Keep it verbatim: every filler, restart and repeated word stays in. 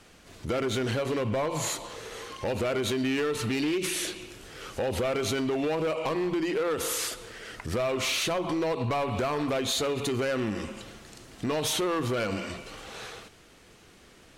that is in heaven above, or that is in the earth beneath, or that is in the water under the earth, thou shalt not bow down thyself to them, nor serve them.